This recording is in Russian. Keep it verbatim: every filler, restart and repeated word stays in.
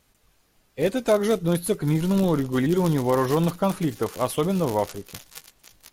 Это также относится к мирному урегулированию вооруженных конфликтов, особенно в Африке.